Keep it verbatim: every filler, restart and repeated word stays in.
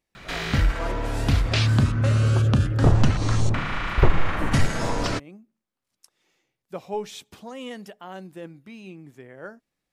The host planned on them being there.